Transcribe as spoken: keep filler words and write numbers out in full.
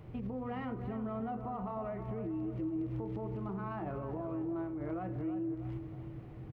He bore out some run up a holler tree to me, put to my high, a wall in my mirror I dream.